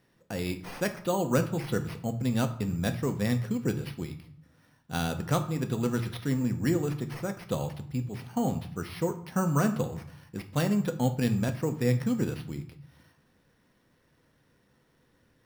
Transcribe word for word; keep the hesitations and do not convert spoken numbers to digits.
a sex doll rental service opening up in Metro Vancouver this week. Uh, the company that delivers extremely realistic sex dolls to people's homes for short-term rentals is planning to open in Metro Vancouver this week.